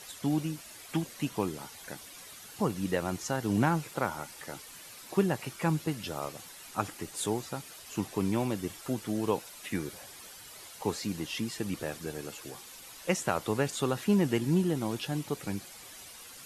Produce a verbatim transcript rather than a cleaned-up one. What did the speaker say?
studi tutti con l'H. Poi vide avanzare un'altra H, quella che campeggiava, altezzosa, sul cognome del futuro Führer. Così decise di perdere la sua. È stato verso la fine del millenovecentotrenta